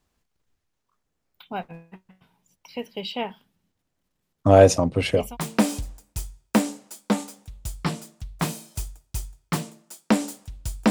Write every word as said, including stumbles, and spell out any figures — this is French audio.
Ouais, c'est très très cher. Ouais, c'est un peu cher. L'essence.